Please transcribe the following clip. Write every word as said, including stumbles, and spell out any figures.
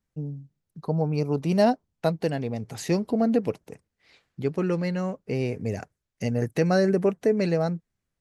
mm, como mi rutina, tanto en alimentación como en deporte. Yo por lo menos, eh, mira, en el tema del deporte me levanto.